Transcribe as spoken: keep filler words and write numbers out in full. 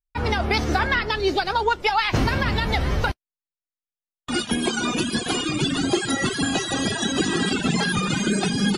Let me know, bitches. I'm not none of these ones. I'm gonna whip your ass. I'm not none of them.